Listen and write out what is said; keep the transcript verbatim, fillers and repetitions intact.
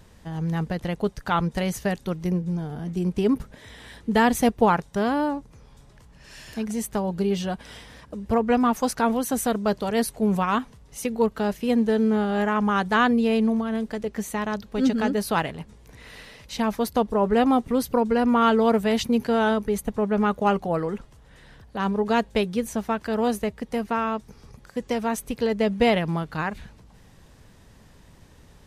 Ne-am petrecut cam trei sferturi din, din timp, dar se poartă, există o grijă. Problema a fost că am vrut să sărbătoresc cumva, sigur că fiind în Ramadan, ei nu mănâncă decât seara după ce uh-huh. cade soarele. Și a fost o problemă, plus problema lor veșnică este problema cu alcoolul. L-am rugat pe ghid să facă rost de câteva, câteva sticle de bere măcar.